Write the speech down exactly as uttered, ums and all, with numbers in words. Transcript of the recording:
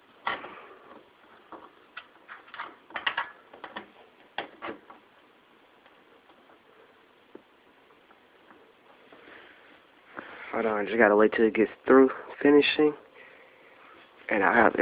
Hold on, just gotta wait till it gets through finishing, and I have